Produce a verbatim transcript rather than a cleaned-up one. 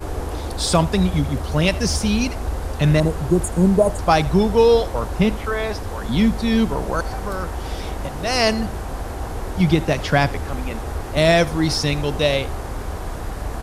something that you, you plant the seed and then it gets indexed by Google or Pinterest or YouTube or wherever. And then you get that traffic coming in every single day.